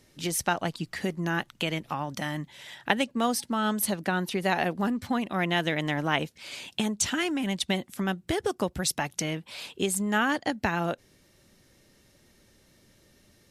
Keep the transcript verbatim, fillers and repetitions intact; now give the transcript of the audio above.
just felt like you could not get it all done. I think most moms have gone through that at one point or another in their life. And time management from a biblical perspective is not about